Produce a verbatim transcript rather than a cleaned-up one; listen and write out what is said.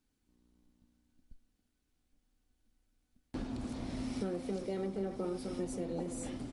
No, definitivamente no podemos ofrecerles